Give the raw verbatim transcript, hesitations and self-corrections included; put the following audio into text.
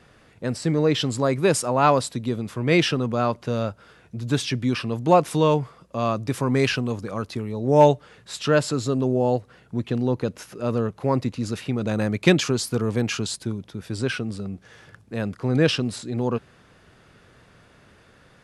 And simulations like this allow us to give information about uh, the distribution of blood flow, uh, deformation of the arterial wall, stresses in the wall. We can look at other quantities of hemodynamic interest that are of interest to, to physicians and, and clinicians in order